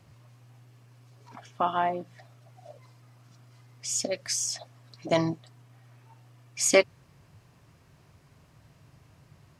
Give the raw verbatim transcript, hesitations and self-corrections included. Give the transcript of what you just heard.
five, six, then six.